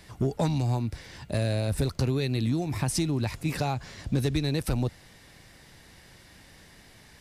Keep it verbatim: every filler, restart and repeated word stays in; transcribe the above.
وامهم في القروان اليوم حسيلوا الحقيقه ماذا بينا نفهم